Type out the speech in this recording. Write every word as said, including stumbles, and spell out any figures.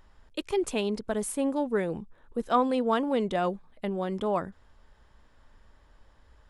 It contained but a single room, with only one window and one door.